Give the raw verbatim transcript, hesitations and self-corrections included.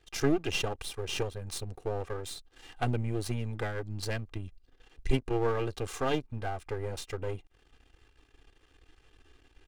True, the shops were shut in some quarters, and the museum gardens empty. People were a little frightened after yesterday.